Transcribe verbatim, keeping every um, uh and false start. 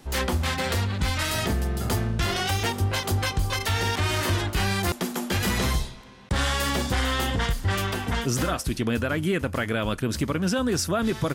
Здравствуйте, мои дорогие, это программа «Крымский пармезан», и с вами